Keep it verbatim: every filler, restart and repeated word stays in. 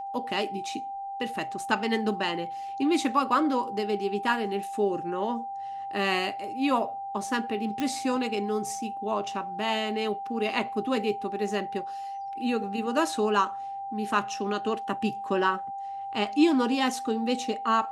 Okay, dici: "Perfetto, sta venendo bene". Invece poi quando deve lievitare nel forno, ehm, ehm, io ho sempre l'impressione che non si cuocia bene, oppure ecco, tu hai detto per esempio, io che vivo da sola mi faccio una torta piccola, eh, io non riesco invece a